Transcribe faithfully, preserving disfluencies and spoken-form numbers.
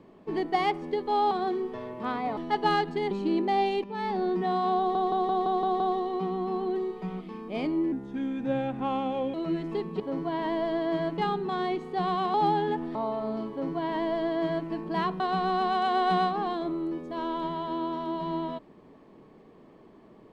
The best of all, I about it she made well known. Into the house of the wealth on my soul, all the wealth of Clapham.